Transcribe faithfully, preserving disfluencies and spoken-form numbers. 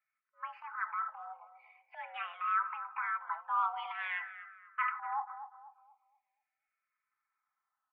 ไม่ใช่ความรักมึงส่วนใหญ่แล้วเป็นการเหมือนรอเวลาปะทุ